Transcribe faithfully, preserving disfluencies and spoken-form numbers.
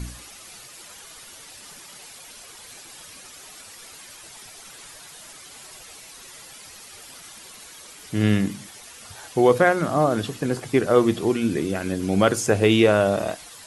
إمم. هو فعلًا آه، أنا شُفت ناس كتير أوي بتقول يعني الممارسة هي